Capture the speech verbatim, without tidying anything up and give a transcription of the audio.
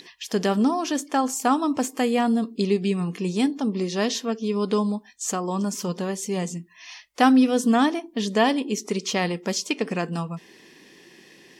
что давно уже стал самым постоянным и любимым клиентом ближайшего к его дому салона сотовой связи. Там его знали, ждали и встречали почти как родного.